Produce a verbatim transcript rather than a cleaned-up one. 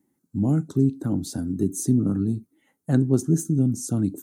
Mark Lee Townsend did similarly and was listed on Sonic